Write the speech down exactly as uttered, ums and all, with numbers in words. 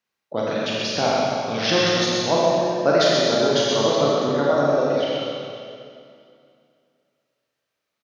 Quatre anys més tard, als Jocs de Salou, va disputar dues proves del programa d'atletisme.